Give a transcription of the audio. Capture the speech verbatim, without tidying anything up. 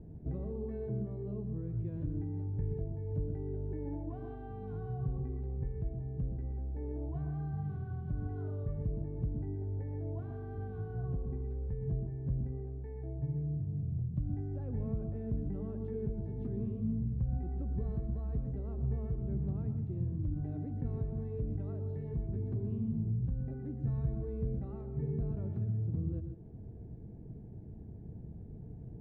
falling all over again. Whoa, whoa, whoa. Say what if not just a dream, but the blood lights up under my skin. Every time we touch in between, every time we talk about our trips to Berlin.